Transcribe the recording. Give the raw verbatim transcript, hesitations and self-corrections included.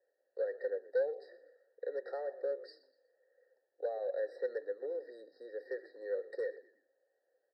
like an adult in the comic books, while as him in the movie, he's a fifteen-year-old kid.